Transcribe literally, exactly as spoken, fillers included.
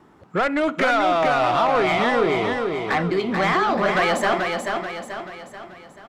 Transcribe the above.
Ranuka, Ranuka, how are you? I'm doing well. What about yourself? By yourself? By yourself? By yourself? By yourself? By yourself?